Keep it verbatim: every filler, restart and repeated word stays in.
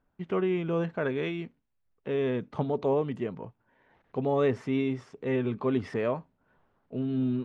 History lo descargué y eh, tomó todo mi tiempo. Como decís, el Coliseo, un,